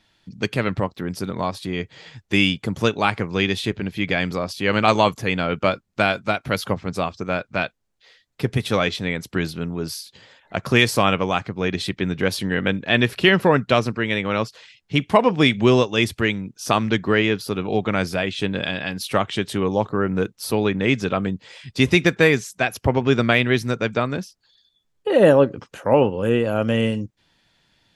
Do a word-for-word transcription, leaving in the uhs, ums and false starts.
the Kevin Proctor incident last year, the complete lack of leadership in a few games last year. I mean, I love Tino, but that that press conference after that, that capitulation against Brisbane was a clear sign of a lack of leadership in the dressing room. And and if Kieran Foran doesn't bring anyone else, he probably will at least bring some degree of sort of organization and, and structure to a locker room that sorely needs it. I mean, do you think that there's that's probably the main reason that they've done this? Yeah, like probably. I mean,